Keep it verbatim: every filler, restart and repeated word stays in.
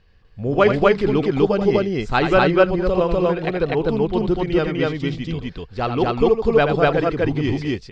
Mobile মোবাইলকে লোকে লোক বানিয়ে সাইবার নিরাপত্তা লঙ্ঘনের একটা নতুন নতুন পদ্ধতি নিয়ে আমি বেশ চিন্তিত, যা লক্ষ লক্ষ ব্যবহারকারীকে ভুগিয়েছে।